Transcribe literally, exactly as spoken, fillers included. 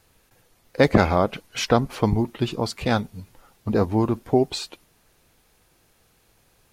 Ekkehard stammt vermutlich aus Kärnten und er wurde Propst.